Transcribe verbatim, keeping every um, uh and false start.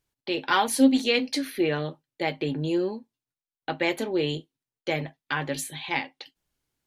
They also began to feel that they knew a better way than others had.